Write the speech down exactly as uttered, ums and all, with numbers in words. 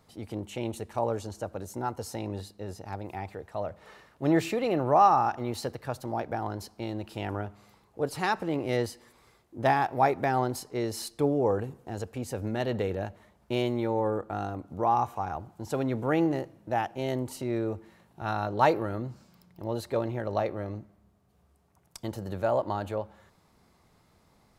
You can change the colors and stuff, but it's not the same as, as having accurate color. When you're shooting in RAW and you set the custom white balance in the camera, what's happening is that white balance is stored as a piece of metadata in your um, RAW file. And so when you bring the, that into uh, Lightroom, and we'll just go in here to Lightroom, into the Develop module,